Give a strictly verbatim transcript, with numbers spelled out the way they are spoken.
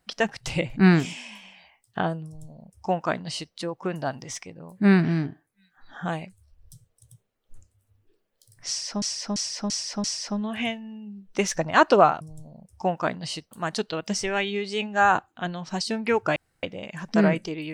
きたくて、うん、あの今回の出張を組んだんですけど、うんうん、はい。そ、そ、そ、そ、その辺ですかね。あとは、今回の出、まあちょっと私は友人が、あの、ファッション業界で働いている友